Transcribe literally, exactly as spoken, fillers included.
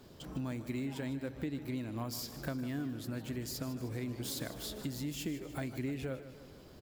uma igreja ainda peregrina. Nós caminhamos na direção do reino dos céus. Existe a igreja